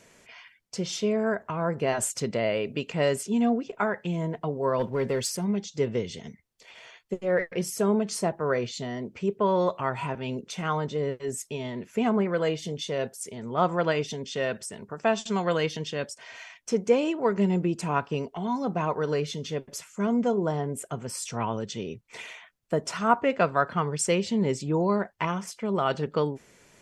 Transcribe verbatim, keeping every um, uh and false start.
to share our guest today because, you know, we are in a world where there's so much division. There is so much separation. People are having challenges in family relationships, in love relationships, in professional relationships. Today, we're going to be talking all about relationships from the lens of astrology. The topic of our conversation is your astrological